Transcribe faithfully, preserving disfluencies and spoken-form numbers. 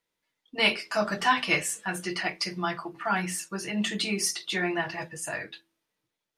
Nick Kokotakis as Detective Michael Price was introduced during that episode.